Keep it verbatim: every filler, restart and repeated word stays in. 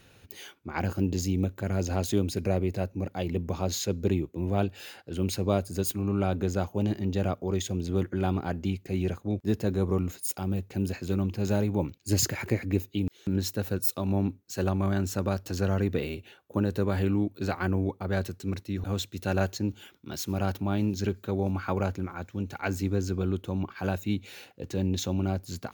ማዕረ ክንዲዚ መከራ ዝሃስዮም ስድራ ቤታት ምርኣይ ልብኻ ዝሰብር እዩ ብምባል እዞም ሰባት ዘጽልሉላ ገዛ ኾነ እንጀራ ቆሪሶም ዝበልዑላ መኣዲ ከይረኽቡ ዝተገብረሉ ፍጻመ ከም ዘሕዘኖም ተዛሪቦም ዘስካሕክሕ ግፍዒ ምስ ተፈጸሞም ሰላማውያን ሰባት ተዘራሪበ እየ ኮነ ተባሂሉ ዝዓነዉ ኣብያተ ትምህርቲ ሆስፒታላትን መስመራት ማይን ዝርከቦም ማሕበራት ልምዓት እውን ተዓዚበ ዝበሉ ቶም ሓላፊ እተን ሰሙናት